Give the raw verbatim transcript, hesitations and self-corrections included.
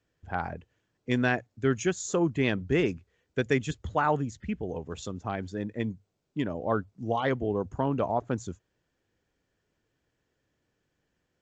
had, in that they're just so damn big that they just plow these people over sometimes, and and you know are liable or prone to offensive